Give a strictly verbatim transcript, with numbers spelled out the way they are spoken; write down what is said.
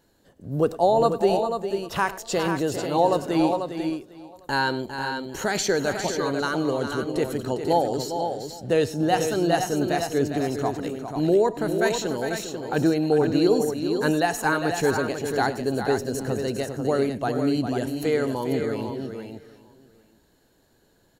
With all of the, all of the tax changes tax and all of the, all of the um, um, pressure they're putting on landlords with difficult laws, there's less and less investors doing property. More professionals are doing more deals, and less amateurs are getting started in the business because they get worried by media fear-mongering